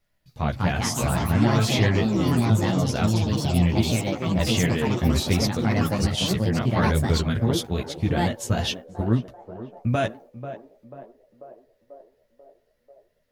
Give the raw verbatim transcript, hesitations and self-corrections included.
podcast. podcast. I know I've shared it in emails out to the community. I've shared it on the Facebook group, which if you're not part of, go to medical school h q dot net slash group. But, but, but,